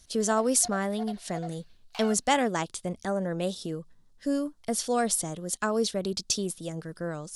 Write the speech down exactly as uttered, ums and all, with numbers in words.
He was always smiling and friendly, and was better liked than Eleanor Mayhew, who, as Flora said, was always ready to tease the younger girls.